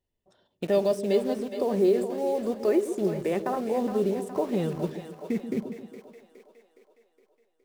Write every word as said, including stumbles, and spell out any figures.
Então eu gosto mesmo é do torresmo do toicinho, bem aquela gordurinha escorrendo.